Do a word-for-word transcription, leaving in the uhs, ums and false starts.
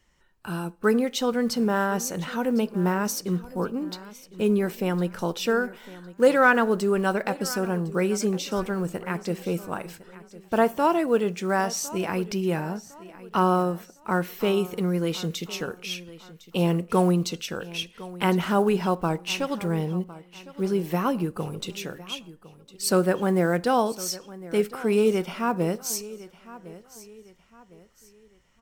Uh, bring your children to Mass and how to make Mass important in your family culture. Later on, I will do another episode on raising children with an active faith life. But I thought I would address the idea of our faith in relation to church and going to church and how we help our children really value going to church so that when they're adults, they've created habits